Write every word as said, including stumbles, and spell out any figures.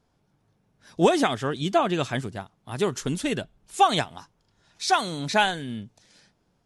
我小时候一到这个寒暑假啊，就是纯粹的放养啊，上山